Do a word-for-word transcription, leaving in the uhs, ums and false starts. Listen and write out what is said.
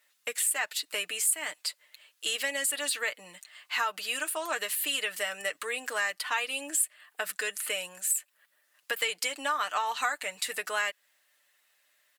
except they be sent. Even as it is written, how beautiful are the feet of them that bring glad tidings of good things. But they did not all hearken to the glad